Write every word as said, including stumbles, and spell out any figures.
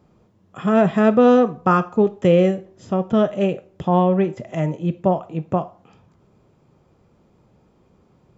Herbal Bak Ku Teh Salted Egg Pork Ribs and Epok Epok